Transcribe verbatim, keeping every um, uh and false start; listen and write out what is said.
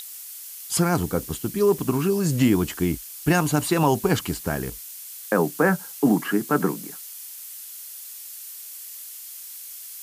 Сразу как поступила, подружилась с девочкой. Прям совсем ЛПшки стали. ЛП — лучшие подруги.